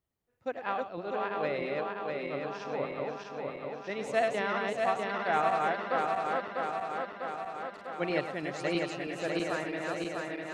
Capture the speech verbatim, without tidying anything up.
put out a little wave of the shore. Then he sat down and tossed it out. When he had finished, he said,